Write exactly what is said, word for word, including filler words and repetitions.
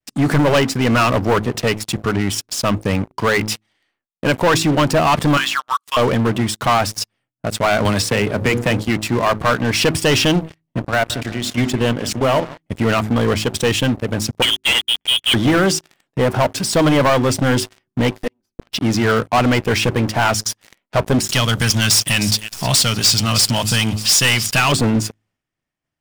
you can relate to the amount of work it takes to produce something great. And of course, you want to optimize your workflow and reduce costs. That's why I want to say a big thank you to our partner, ShipStation, and perhaps introduce you to them as well. If you are not familiar with ShipStation, they've been supporting for years. They have helped so many of our listeners make things much easier, automate their shipping tasks, help them scale their business, and also, this is not a small thing, save thousands